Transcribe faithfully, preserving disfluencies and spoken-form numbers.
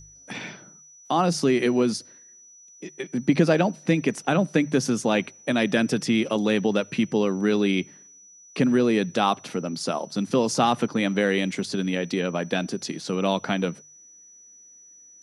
honestly, it was it, because I don't think it's, I don't think this is like an identity, a label that people are really can really adopt for themselves. And philosophically, I'm very interested in the idea of identity. So it all kind of